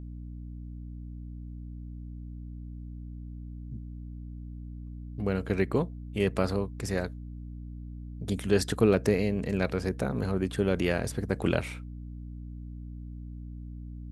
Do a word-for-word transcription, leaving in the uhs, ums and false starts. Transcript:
Bueno, qué rico. Y de paso que sea, que incluyas chocolate en, en la receta, mejor dicho, lo haría espectacular.